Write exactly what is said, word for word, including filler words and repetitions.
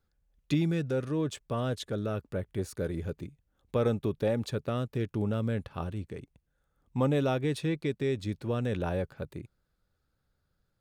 ટીમે દરરોજ પાંચ કલાક પ્રેક્ટિસ કરી હતી પરંતુ તેમ છતાં તે ટુર્નામેન્ટ હારી ગઈ. મને લાગે છે કે તે જીતવાને લાયક હતી.